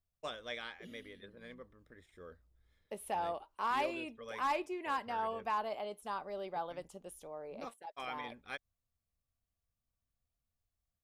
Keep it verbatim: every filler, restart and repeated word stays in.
Well, like I maybe it isn't anymore, but I'm pretty sure. So I I, like, I do not know about it, and it's not really relevant to the story. No, except I that mean, I